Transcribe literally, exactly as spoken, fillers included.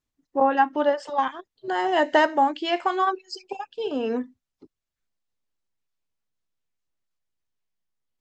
vou olhar por esse lado, né? É até bom que economiza um pouquinho.